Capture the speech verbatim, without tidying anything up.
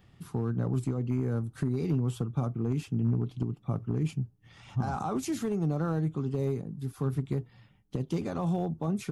for, and that was the idea of creating what's sort of population and knew what to do with the population. Huh. Uh, I was just reading another article today, before I forget, that they got a whole bunch